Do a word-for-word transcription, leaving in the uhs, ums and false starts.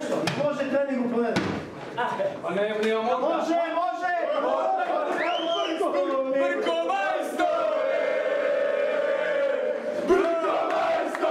Može trening u ponedeljak. Pa ne, nema mogu. Može, može! Brko majstore!